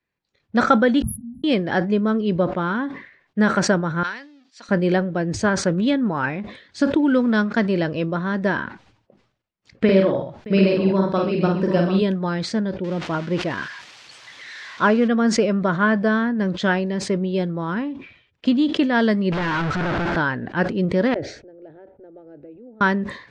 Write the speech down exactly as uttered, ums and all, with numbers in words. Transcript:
Nakabalik din at limang iba pa na kasamahan sa kanilang bansa sa Myanmar sa tulong ng kanilang embahada. Pero may naiiwan pang ibang taga-Myanmar sa naturang pabrika. Ayon naman sa embahada ng China sa Myanmar, kinikilala nila ang karapatan at interes ng lahat ng mga dayuhan